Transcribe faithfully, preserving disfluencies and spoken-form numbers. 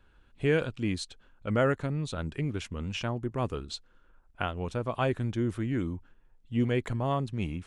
Here, at least, Americans and Englishmen shall be brothers, and whatever I can do for you, you may command me